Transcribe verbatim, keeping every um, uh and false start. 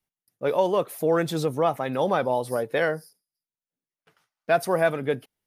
Like, oh, look, four inches of rough. I know my ball's right there. That's where having a good